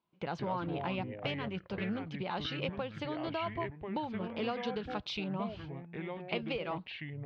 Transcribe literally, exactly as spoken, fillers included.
te la suoni, hai appena detto che non ti piaci e poi il secondo dopo, boom, elogio del faccino. È vero?